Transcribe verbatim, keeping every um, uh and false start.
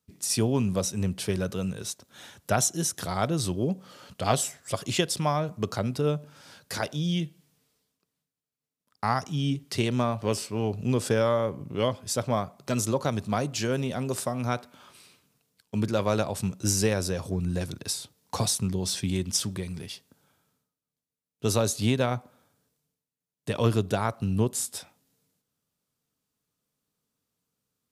Fiktion, was in dem Trailer drin ist. Das ist gerade so, dass, sag ich jetzt mal, bekannte K I, A I-Thema, was so ungefähr, ja, ich sag mal, ganz locker mit Midjourney angefangen hat und mittlerweile auf einem sehr, sehr hohen Level ist. Kostenlos für jeden zugänglich. Das heißt, jeder, der eure Daten nutzt,